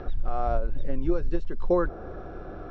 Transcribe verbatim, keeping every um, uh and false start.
uh, and U S District Court